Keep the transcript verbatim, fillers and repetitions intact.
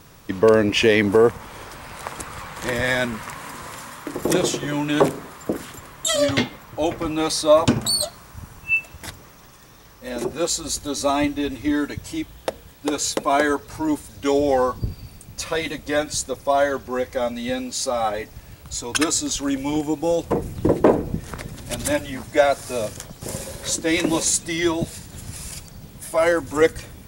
burn chamber. And this unit, you open this up, and this is designed in here to keep this fireproof door tight against the fire brick on the inside. So this is removable, and then you've got the stainless steel fire brick